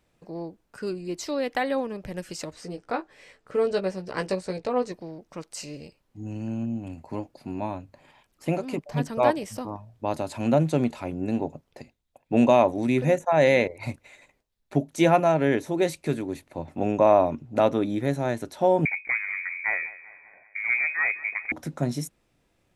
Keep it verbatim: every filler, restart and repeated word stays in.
그 위에 추후에 딸려오는 베네핏이 없으니까 그런 점에서는 안정성이 떨어지고 그렇지. 음, 그렇구만. 음, 다 생각해보니까 장단이 있어. 뭔가, 맞아. 장단점이 다 있는 것 같아. 뭔가 우리 근, 회사에 음, 복지 하나를 소개시켜주고 싶어. 뭔가 나도 이 회사에서 처음 독특한 시스템